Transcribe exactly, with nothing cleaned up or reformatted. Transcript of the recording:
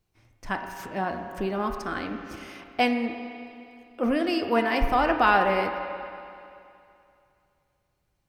t- uh, freedom of time. And really, when I thought about it,